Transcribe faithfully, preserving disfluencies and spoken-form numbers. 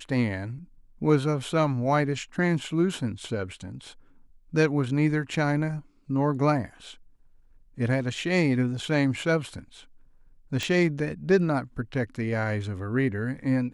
stand was of some whitish translucent substance that was neither china nor glass. It had a shade of the same substance, the shade that did not protect the eyes of a reader, and